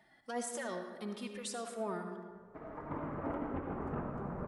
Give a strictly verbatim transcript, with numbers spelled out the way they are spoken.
Lie still and keep yourself warm.